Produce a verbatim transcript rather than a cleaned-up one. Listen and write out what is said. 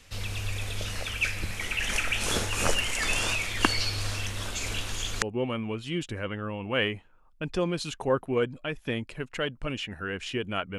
The old woman was used to having her own way, until Missus Cork would, I think, have tried punishing her if she had not been